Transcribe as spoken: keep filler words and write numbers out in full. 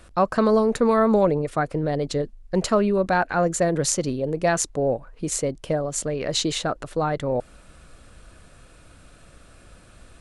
I'll come along tomorrow morning if I can manage it, and tell you about Alexandra City and the gas bore," he said carelessly as she shut the fly door.